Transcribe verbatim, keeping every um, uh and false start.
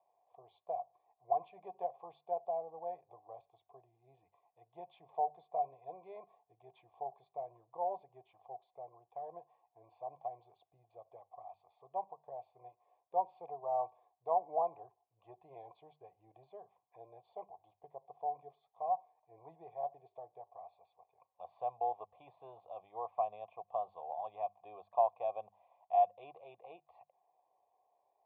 first step. Once you get that first step out of the way, the rest is pretty easy. It gets you focused on the end game, it gets you focused on your goals, it gets you focused on retirement, and sometimes it speeds up that process. So don't procrastinate, don't sit around, don't wonder, get the answers that you deserve. And it's simple. Just pick up the phone, give us a call, and we'd be happy to start that process with you. Assemble the pieces of your financial puzzle. All you have to do is call Kevin at eight eight eight